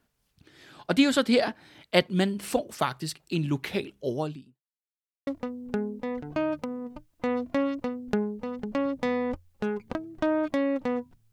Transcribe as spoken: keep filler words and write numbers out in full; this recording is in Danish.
Og det er jo så det her, at man får faktisk en lokal overlegen.